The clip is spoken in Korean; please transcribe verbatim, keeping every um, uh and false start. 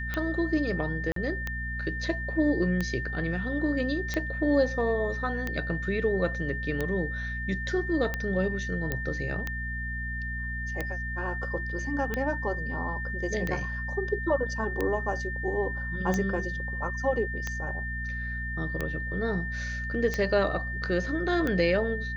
한국인이 만드는 그 체코 음식 아니면 한국인이 체코에서 사는 약간 브이로그 같은 느낌으로 유튜브 같은 거 해보시는 건 어떠세요? 제가 그것도 생각을 해봤거든요. 근데 제가 네네. 컴퓨터를 잘 몰라가지고 음, 아직까지 조금 망설이고 있어요. 아, 그러셨구나. 근데 제가 아- 그 상담 내용